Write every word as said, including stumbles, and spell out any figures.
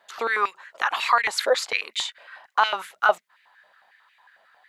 through that hardest first stage of of